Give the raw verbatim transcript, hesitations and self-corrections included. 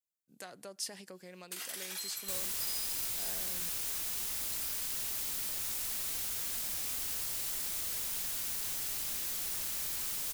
da- dat zeg ik ook helemaal niet. Alleen het is gewoon... Uh,